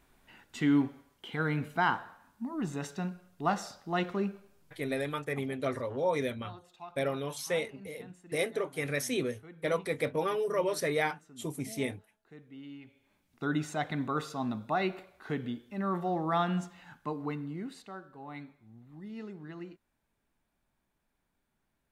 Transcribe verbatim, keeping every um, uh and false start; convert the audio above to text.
Two, carrying fat, more resistant, less likely. Quien le dé mantenimiento al robot y demás. Pero no sé, eh, dentro quien recibe, creo que que pongan un robot sería suficiente. Could be thirty second bursts on the bike, could be interval runs, but when you start going really, really